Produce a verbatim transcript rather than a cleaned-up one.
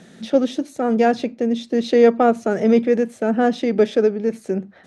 Çalışırsan, gerçekten, işte, şey yaparsan, emek verirsen her şeyi başarabilirsin.